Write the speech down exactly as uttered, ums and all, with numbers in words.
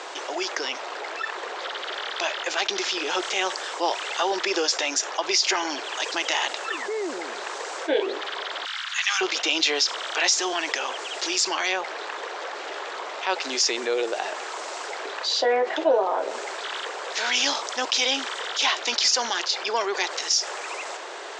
a weakling. But if I can defeat Hooktail, well, I won't be those things. I'll be strong, like my dad. Hmm. I know it'll be dangerous, but I still want to go. Please, Mario? How can you say no to that? Sure, come along. For real? No kidding? Yeah, thank you so much. You won't regret this.